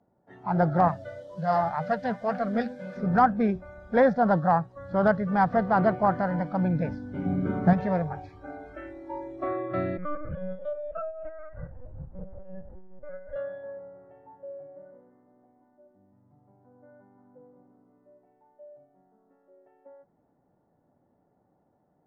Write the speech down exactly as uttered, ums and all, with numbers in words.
on the ground. The affected quarter milk should not be placed on the ground so that it may affect the other quarter in the coming days. Thank you very much.